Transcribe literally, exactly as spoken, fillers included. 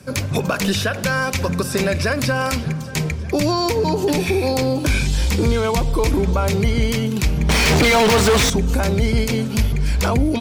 Ubakishata kwako sina janja. Uhuhuhu, niwe wako rubani, niongoze usukani na